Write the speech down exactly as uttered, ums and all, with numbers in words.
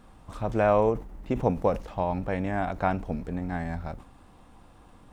ครับแล้วที่ผมปวดท้องไปเนี่ยอาการผมเป็นยังไงครับ